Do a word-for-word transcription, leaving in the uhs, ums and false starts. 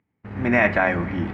ไม่แน่ใจว่ะพี่